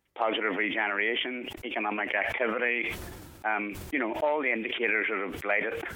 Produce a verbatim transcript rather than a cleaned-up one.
positive regeneration, economic activity, um, you know, all the indicators that have blighted